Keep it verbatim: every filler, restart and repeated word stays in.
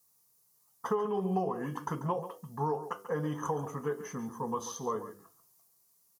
Colonel Lloyd could not brook any contradiction from a slave.